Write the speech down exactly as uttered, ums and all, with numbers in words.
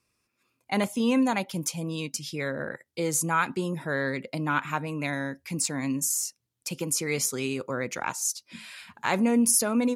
And a theme that I continue to hear is not being heard and not having their concerns taken seriously or addressed. I've known so many